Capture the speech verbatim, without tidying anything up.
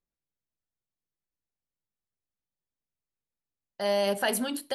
É, faz muito